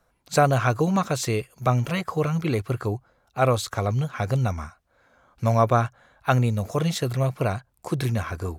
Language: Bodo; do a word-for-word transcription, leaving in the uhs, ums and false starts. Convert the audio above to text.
जानो हागौ माखासे बांद्राय खौरां बिलाइफोरखौ आर'ज खालामनो हागोन नामा? नङाबा आंनि नखरनि सोद्रोमाफोरा खुद्रिनो हागौ।